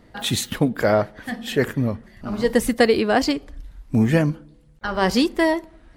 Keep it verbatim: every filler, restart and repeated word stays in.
čistunka, všechno. A můžete si tady i vařit? Můžem. A vaříte?